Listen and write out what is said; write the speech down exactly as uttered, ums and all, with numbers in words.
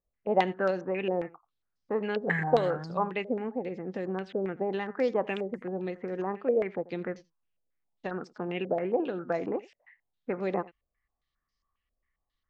eran todos de blanco. Entonces, nos, todos, Ah, hombres y mujeres, entonces nos fuimos de blanco y ella también se puso un vestido blanco y ahí fue que empezamos con el baile, los bailes, que fueron